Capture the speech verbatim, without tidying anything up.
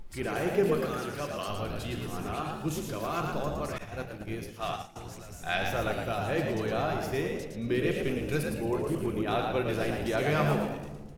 किराए के मकान का बावर्ची खाना खुशगवार तौर पर हैरत अंगेज था। ऐसा लगता है गोया इसे मेरे पिंटरेस्ट बोर्ड की बुनियाद पर डिजाइन किया गया हो।